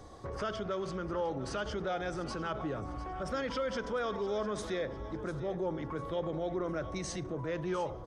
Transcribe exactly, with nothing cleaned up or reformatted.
Sad ću da uzmem drogu, sad ću da, ne znam, se napijam. Pa stani čovječe, tvoja odgovornost je i pred Bogom i pred tobom ogromna, ti si pobedio.